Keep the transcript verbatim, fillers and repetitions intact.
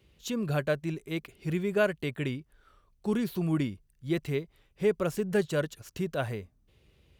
पश्चिम घाटातील एक हिरवीगार टेकडी कुरीसुमुडी येथे हे प्रसिद्ध चर्च स्थित आहे.